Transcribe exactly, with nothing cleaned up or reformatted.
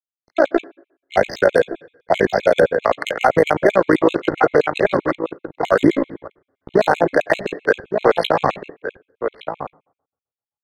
I said it. I said it. Okay. I mean, I'm going to re-listen. I mean, I'm going to re-listen. Are you? Yeah, I have to edit it. Switch on. Switch on.